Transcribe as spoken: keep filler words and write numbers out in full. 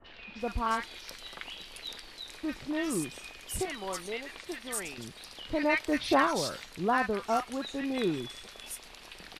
The pot to snooze. Ten more minutes to dream. Connect the shower. Lather up with the news.